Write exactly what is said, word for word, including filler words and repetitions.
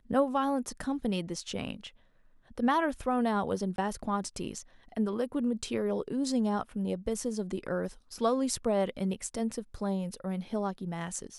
No violence accompanied this change. The matter thrown out was in vast quantities, and the liquid material oozing out from the abysses of the earth slowly spread in extensive plains or in hillocky masses.